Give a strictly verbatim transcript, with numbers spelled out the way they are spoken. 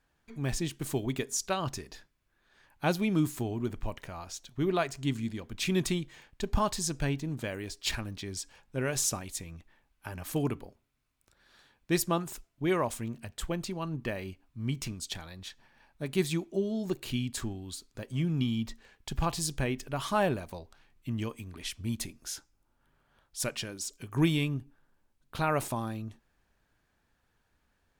Message before we get started. As we move forward with the podcast, we would like to give you the opportunity to participate in various challenges that are exciting and affordable. This month, we are offering a twenty-one day meetings challenge that gives you all the key tools that you need to participate at a higher level in your English meetings, such as agreeing, clarifying,